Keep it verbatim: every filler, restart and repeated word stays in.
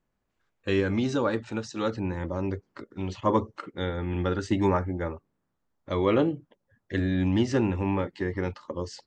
هي ميزة وعيب في نفس الوقت إن هيبقى عندك إن أصحابك آه، من المدرسة يجوا معاك الجامعة. أولا، الميزة إن هما كده كده أنت خلاص